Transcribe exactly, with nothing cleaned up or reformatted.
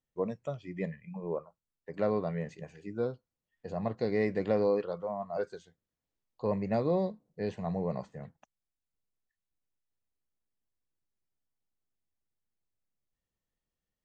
conectan si tienes, y muy bueno. Teclado también, si necesitas esa marca que hay teclado y ratón a veces combinado, es una muy buena opción.